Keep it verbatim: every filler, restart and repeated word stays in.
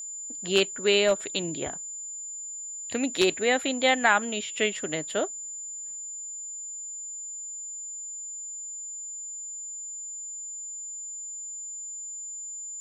Gateway of India. তুমি gateway of ইন্ডিয়ার নাম নিশ্চয়ই শুনেছো।